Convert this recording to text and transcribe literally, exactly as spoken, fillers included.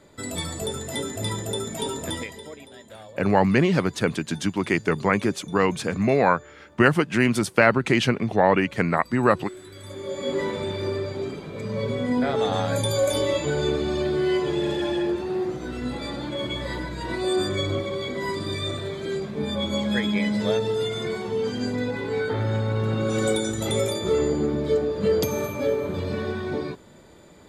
And while many have attempted to duplicate their blankets, robes, and more, Barefoot Dreams' fabrication and quality cannot be replicated. Come on. Three games left.